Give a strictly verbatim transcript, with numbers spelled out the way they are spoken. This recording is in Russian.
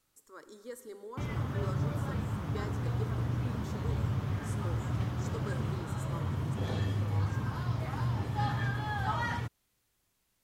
И если можно, уложиться в пять каких-то ключевых слов, чтобы это были со словами.